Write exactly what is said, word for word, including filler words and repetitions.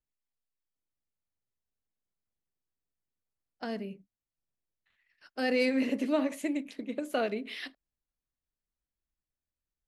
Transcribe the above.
अरे, अरे मेरे दिमाग से निकल गया, सॉरी।